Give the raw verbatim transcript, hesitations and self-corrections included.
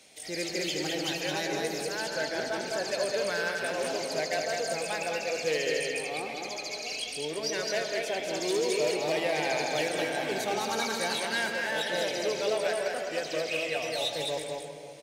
Kirim-kirim gimana mas? Nah, Jakarta bisa C O D mas. Kalau untuk Jakarta itu gampang kalau C O D. Guru nyampe periksa dulu baru bayar. Bayar mas. Insya Allah mana mas ya? Mana? Oke. Dulu kalau nggak biar bawa kios. Oke,